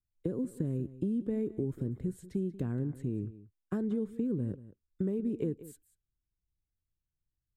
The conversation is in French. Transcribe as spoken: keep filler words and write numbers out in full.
It'll say eBay Authenticity Guarantee, and you'll feel it. Maybe it's